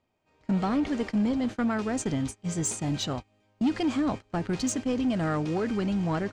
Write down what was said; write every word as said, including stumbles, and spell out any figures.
combined with a commitment from our residents, is essential. You can help by participating in our award-winning water